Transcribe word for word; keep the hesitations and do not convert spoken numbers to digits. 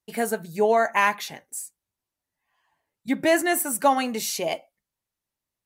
because of your actions. Your business is going to shit.